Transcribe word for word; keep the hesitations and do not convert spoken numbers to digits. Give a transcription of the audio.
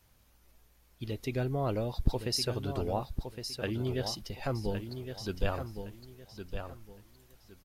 Il est également alors professeur de droit à l'université Humboldt de Berlin.